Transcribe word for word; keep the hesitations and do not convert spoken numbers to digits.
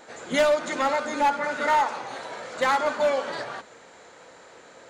ये हूँ भल दिन आपणकर जे आमको